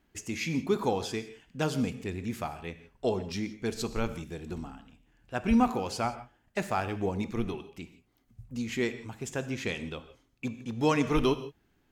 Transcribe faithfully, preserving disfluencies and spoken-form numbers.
queste cinque cose da smettere di fare oggi per sopravvivere domani. La prima cosa è fare buoni prodotti. Dice, ma che sta dicendo? I, i buoni prodotti?